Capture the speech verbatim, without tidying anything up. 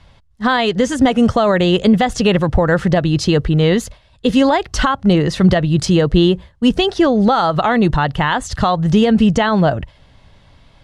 Hi, this is Megan Cloherty, investigative reporter for W T O P News. If you like top news from W T O P, we think you'll love our new podcast called The D M V Download.